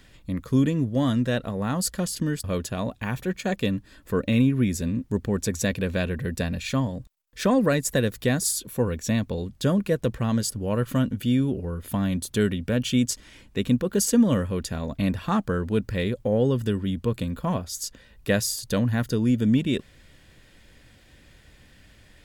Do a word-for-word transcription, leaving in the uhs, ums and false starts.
including one that allows customers to hotel after check-in for any reason, reports executive editor Dennis Schaal. Schaal writes that if guests, for example, don't get the promised waterfront view or find dirty bedsheets, they can book a similar hotel and Hopper would pay all of the rebooking costs. Guests don't have to leave immediately.